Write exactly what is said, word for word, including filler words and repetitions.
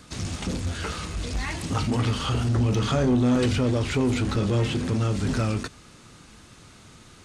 אך מרדכי, מרדכי אולי אפשר לחשוב שהוא כבש את פניו בקרקע.